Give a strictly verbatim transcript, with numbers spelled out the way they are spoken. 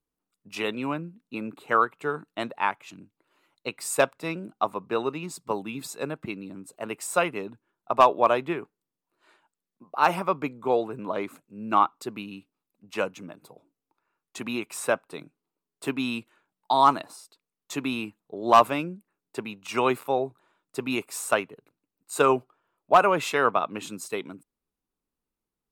genuine in character and action, accepting of abilities, beliefs, and opinions, and excited about what I do. I have a big goal in life not to be judgmental, to be accepting, to be honest, to be loving, to be joyful, to be excited. So, why do I share about mission statements?